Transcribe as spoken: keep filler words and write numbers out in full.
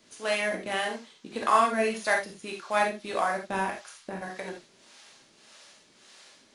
layer again, you can already start to see quite a few artifacts that are going to